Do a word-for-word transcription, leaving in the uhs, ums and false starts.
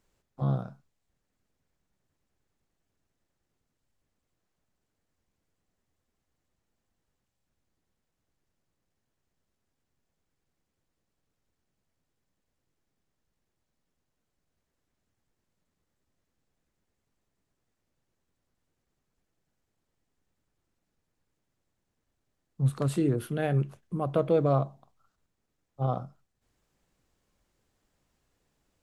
はい。難しいですね。まあ、例えば、はい。